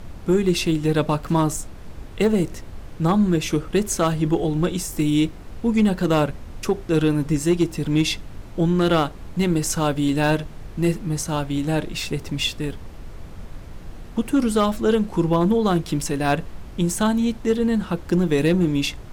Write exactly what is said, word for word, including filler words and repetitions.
böyle şeylere bakmaz. Evet, nam ve şöhret sahibi olma isteği bugüne kadar çoklarını dize getirmiş, onlara ne mesaviler ne mesaviler işletmiştir. Bu tür zaafların kurbanı olan kimseler insaniyetlerinin hakkını verememiş,